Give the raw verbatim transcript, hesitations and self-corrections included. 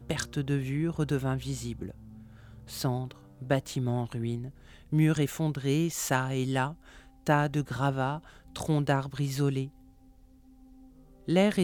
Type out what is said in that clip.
perte de vue redevint visible. Cendres, bâtiments en ruine, murs effondrés, çà et là, tas de gravats, troncs d'arbres isolés. L'air